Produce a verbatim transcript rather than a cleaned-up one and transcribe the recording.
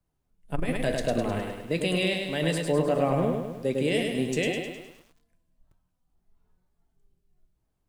हमें टच करना है। देखेंगे मैंने स्क्रॉल कर रहा हूँ, देखिए नीचे